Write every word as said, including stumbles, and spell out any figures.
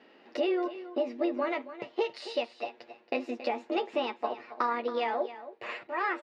do is we want to pitch shift it. This is just an example. Audio, process.